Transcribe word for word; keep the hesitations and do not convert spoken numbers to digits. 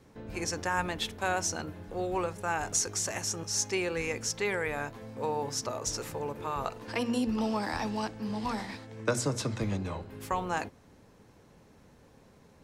He's a damaged person. All of that success and steely exterior all starts to fall apart. I need more. I want more. That's not something I know. From that